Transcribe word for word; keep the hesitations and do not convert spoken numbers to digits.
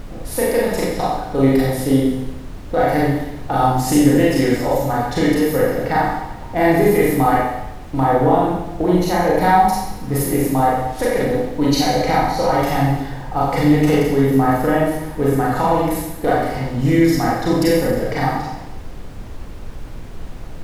Second TikTok, so you can see, so I can um, see the videos of my two different accounts. And this is my my one WeChat account. This is my second WeChat account, so I can uh, communicate with my friends, with my colleagues, so I can use my two different accounts.